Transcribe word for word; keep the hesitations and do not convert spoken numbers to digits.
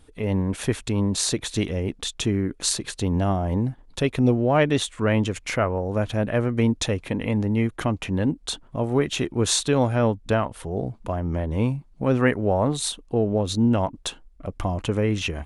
in fifteen sixty-eight to sixty-nine, taken the widest range of travel that had ever been taken in the new continent, of which it was still held doubtful by many whether it was or was not a part of Asia.